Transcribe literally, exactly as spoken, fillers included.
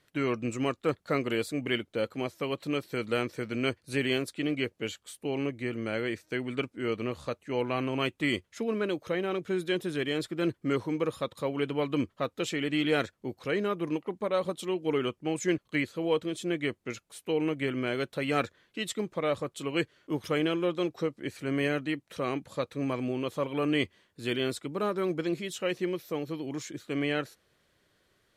dördünji martda Kongressiň birlikdäki maslahatyna sözlän sözüne Zelenskiň gepleşik stoluna gelmäge istek bildirip öýdüne hat ýollandygyny aýtdy. Şu gün men Ukrainanyň prezidenti Zelenskiňden möhüm bir hat kabul edip aldım. Hatda şeýle diýilýär. Ukraina durnukly parahatçylygy goýlatmak üçin gysga wagtyň içinde gepleşik stoluna gelmäge taýýar. Hiç kim parahatçylygy Ukrainalılardan köp islemeýär diýip Trump hatyň mazmunyna sargylany. Zelenski bir adam biziň hiç gaýtymyz soňsuz uruş islemeýär.